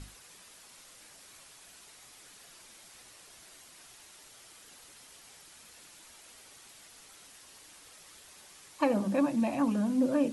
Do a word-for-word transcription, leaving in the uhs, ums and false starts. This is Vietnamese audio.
Thay đổi một cách mạnh mẽ hoặc lớn hơn nữa thì